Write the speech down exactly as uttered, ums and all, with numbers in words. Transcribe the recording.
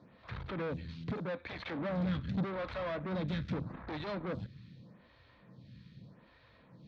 For the put that piece can roll out. You know what I'm talking about? Then I get to the yoga.